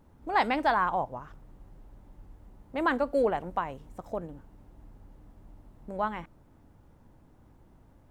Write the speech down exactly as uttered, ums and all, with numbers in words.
เมื่อไหร่แม่งจะลาออกวะไม่มันก็กูแหละต้องไปสักคนหนึ่งมึงว่าไง